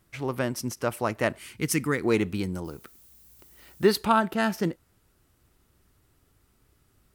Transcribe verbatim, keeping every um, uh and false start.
events and stuff like that. It's a great way to be in the loop. This podcast and